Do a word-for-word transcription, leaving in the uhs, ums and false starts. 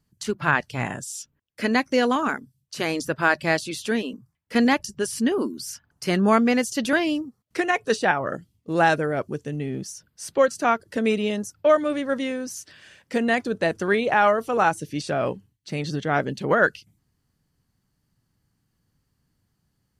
to podcasts. Connect the alarm. Change the podcast you stream. Connect the snooze. ten more minutes to dream. Connect the shower. Lather up with the news, sports talk, comedians, or movie reviews. Connect with that three-hour philosophy show. Change the drive into work.